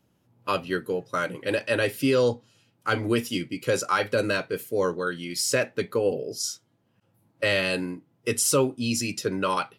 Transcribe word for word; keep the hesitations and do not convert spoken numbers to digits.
of your goal planning. And, and I feel I'm with you because I've done that before where you set the goals and it's so easy to not